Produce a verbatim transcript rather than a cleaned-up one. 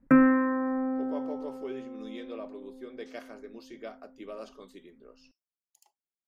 Poco a poco fue disminuyendo la producción de cajas de música activadas con cilindros.